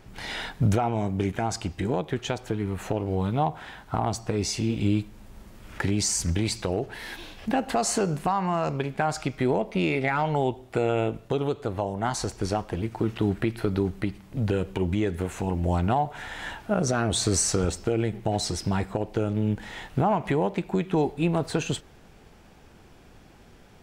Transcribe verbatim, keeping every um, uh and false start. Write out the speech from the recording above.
Двама британски пилоти участвали в Формула едно, Алан Стейси и Крис Бристол. Да, това са двама британски пилоти, реално от а, първата вълна състезатели, които опитват да, опит, да пробият във Формула едно, а, заедно с а, Стърлинг Мос, с Майк Хотън. Двама пилоти, които имат всъщност